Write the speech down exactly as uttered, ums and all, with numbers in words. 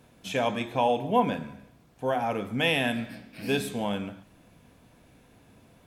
shall be called woman, for out of man this one